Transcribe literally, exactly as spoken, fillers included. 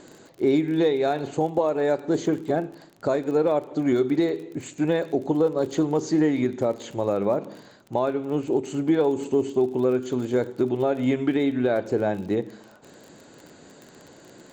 Eylül'e yani sonbahara yaklaşırken kaygıları arttırıyor. Bir de üstüne okulların açılmasıyla ilgili tartışmalar var. Malumunuz otuz bir Ağustos'ta okullar açılacaktı. Bunlar yirmi bir Eylül'e ertelendi.